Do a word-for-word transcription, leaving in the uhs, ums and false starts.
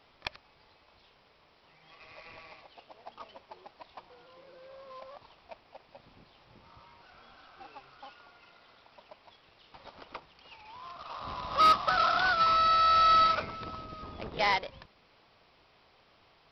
Got it.